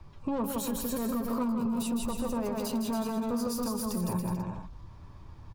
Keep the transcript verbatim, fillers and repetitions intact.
Łowczy, którego koń nosił chłopca jak ciężary, pozostał w tyle.